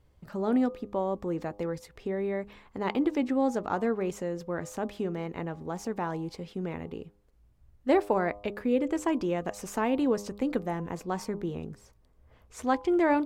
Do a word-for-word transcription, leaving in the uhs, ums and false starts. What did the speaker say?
Colonial people believed that they were superior and that individuals of other races were a subhuman and of lesser value to humanity. Therefore, it created this idea that society was to think of them as lesser beings. Selecting their own